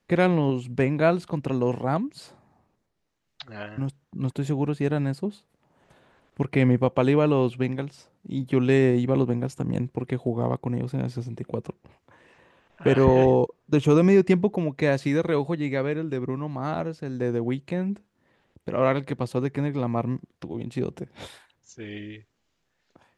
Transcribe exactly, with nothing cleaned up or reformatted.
que eran los Bengals contra los Rams. Ah, No, no estoy seguro si eran esos. Porque mi papá le iba a los Bengals y yo le iba a los Bengals también porque jugaba con ellos en el sesenta y cuatro. ah, Pero de show de medio tiempo como que así de reojo llegué a ver el de Bruno Mars, el de The Weeknd. Pero ahora el que pasó de Kendrick Lamar mm, estuvo bien chidote. sí.